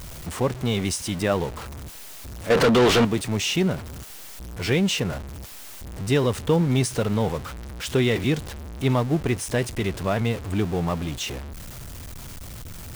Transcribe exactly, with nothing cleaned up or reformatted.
Комфортнее вести диалог. Это должен быть мужчина? Женщина? Дело в том, мистер Новак, что я Вирт и могу предстать перед вами в любом обличье.